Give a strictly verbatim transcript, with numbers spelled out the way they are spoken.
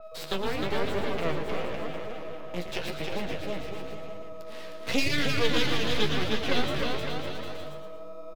Story doesn't end. It's just beginning. Peter's relationship with Justin